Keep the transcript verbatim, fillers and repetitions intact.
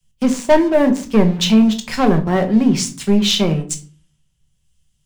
His sunburnt skin changed color by at least three shades.